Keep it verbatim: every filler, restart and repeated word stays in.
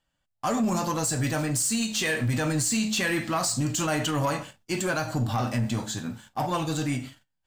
আৰু মোৰ হাতত আছে vitamin C vitamin C cherry plus নিউট্ৰেলাইটৰ হয় এটো এটা খুব ভাল এন্টিঅক্সিডেন্ট আপোনালোকে যদি